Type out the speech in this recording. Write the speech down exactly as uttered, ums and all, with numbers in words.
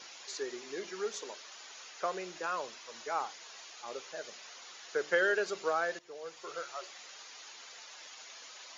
city, New Jerusalem, coming down from God out of heaven, prepared as a bride adorned for her husband.